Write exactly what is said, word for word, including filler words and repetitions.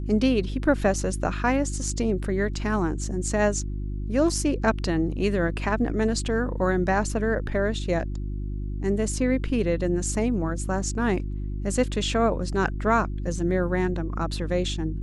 Indeed, he professes the highest esteem for your talents and says, "You'll see Upton either a cabinet minister or ambassador at Paris yet." And this he repeated in the same words last night, as if to show it was not dropped as a mere random observation.